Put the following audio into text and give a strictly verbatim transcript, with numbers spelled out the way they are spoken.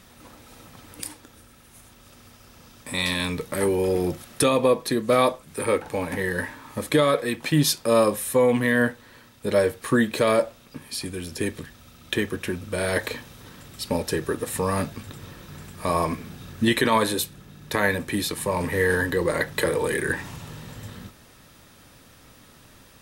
And I will dub up to about the hook point here. I've got a piece of foam here that I've pre-cut. You see there's a taper, taper to the back, small taper at the front. Um, you can always just tie in a piece of foam here and go back and cut it later.